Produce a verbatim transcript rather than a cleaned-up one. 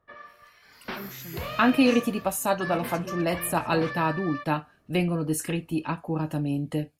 Anche i riti di passaggio dalla fanciullezza all'età adulta vengono descritti accuratamente.